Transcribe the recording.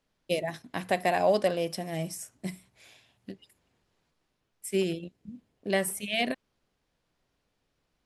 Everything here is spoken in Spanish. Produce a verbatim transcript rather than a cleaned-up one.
Era, hasta caraota le echan a eso. Sí, la sierra.